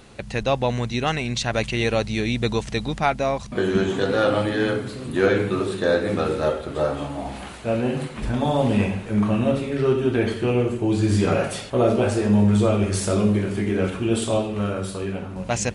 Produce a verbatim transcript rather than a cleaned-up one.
ابتدا با مدیران این شبکه رادیویی به گفتگو پرداخت. پژوهشکده الان یه جایی درست کردیم برای ضبط برنامه. بله، تمام امکانات این رادیو در اختیار حوزه زیارتی. حالا از بحث امام رضا علیه السلام گرفته که در طول سال و سایر